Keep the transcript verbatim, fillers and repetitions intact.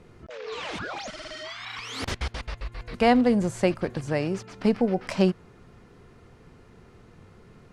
Gambling's a secret disease. People will keep